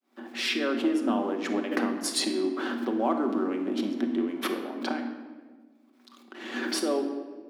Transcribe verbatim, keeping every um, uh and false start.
share his knowledge when it comes to the lager brewing that he's been doing for a long time. So